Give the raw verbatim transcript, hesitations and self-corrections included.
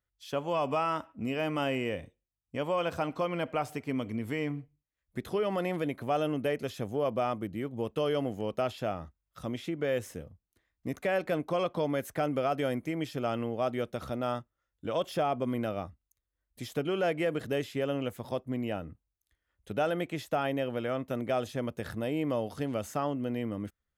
שבוע הבא נראה מה יהיה. יבואו לכאן כל מיני פלסטיקים מגניבים. פיתחו יומנים ונקבע לנו דייט לשבוע הבא בדיוק באותו יום ובאותה שעה. חמישי בעשר. נתקהל כאן כל הקומץ, כאן ברדיו האינטימי שלנו, רדיו התחנה, לעוד שעה במנהרה. תשתדלו להגיע בכדי שיהיה לנו לפחות מניין. תודה למיקי שטיינר וליונתן גל, שם הטכנאים, האורחים והסאונדמנים.